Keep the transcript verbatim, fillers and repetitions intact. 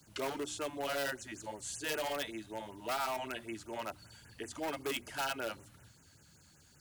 go to somewhere. He's going to sit on it. He's going to lie on it. He's going to, it's going to be kind of